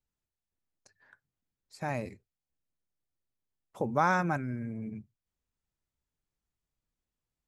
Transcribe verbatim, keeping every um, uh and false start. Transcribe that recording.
ใช่ผมว่ามัน